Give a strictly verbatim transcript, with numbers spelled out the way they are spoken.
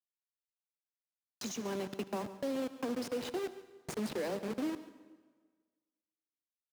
Did you want to kick off the conversation since you're elevating?